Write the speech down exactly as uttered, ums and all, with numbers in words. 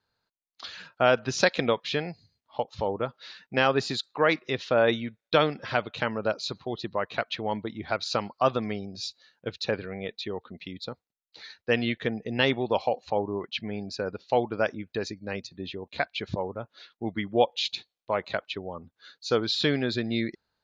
Uh, the second option, hot folder. Now this is great if uh, you don't have a camera that's supported by Capture One, but you have some other means of tethering it to your computer. Then you can enable the hot folder, which means uh, the folder that you've designated as your capture folder will be watched by Capture One. So as soon as a new